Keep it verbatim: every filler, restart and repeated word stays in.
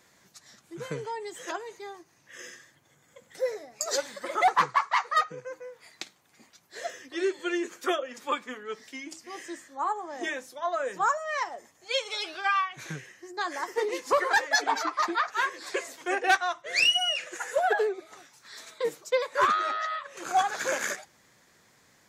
We didn't go in your stomach yet. You didn't put it in your throat, you fucking rookie. You're supposed to swallow it. Yeah, swallow it. Swallow it. He's gonna cry. He's not laughing. He's crying. Just spit it out. It's too